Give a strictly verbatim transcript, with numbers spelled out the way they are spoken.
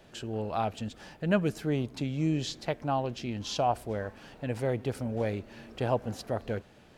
options. And number three, to use technology and software in a very different way to help instruct our